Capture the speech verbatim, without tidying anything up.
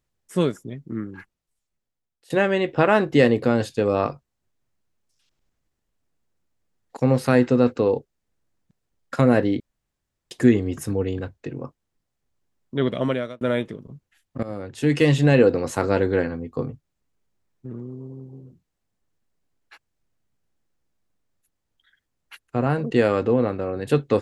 そうですね。うん。ちなみにパランティアに関しては、このサイトだとかなり低い見積もりになってるわ。ということ、あんまり上がってないってこと？うん、中堅シナリオでも下がるぐらいの見込み。うーん。パランティアはどうなんだろうね。ちょっと